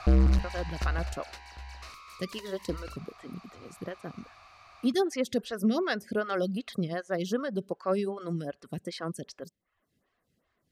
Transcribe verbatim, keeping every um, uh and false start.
trochę dla pana czoła. Takich rzeczy my kobiety nigdy nie zdradzamy. Idąc jeszcze przez moment chronologicznie, zajrzymy do pokoju numer dwa tysiące czterysta.